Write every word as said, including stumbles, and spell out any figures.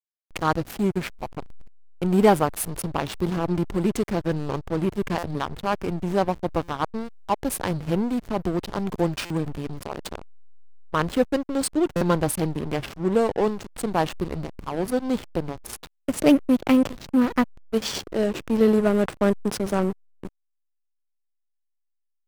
gerade viel gesprochen. In Niedersachsen zum Beispiel haben die Politikerinnen und Politiker im Landtag in dieser Woche beraten, ob es ein Handyverbot an Grundschulen geben sollte. Manche finden es gut, wenn man das Handy in der Schule und zum Beispiel in der Pause nicht benutzt. Es lenkt mich eigentlich nur ab. Ich äh, spiele lieber mit Freunden zusammen.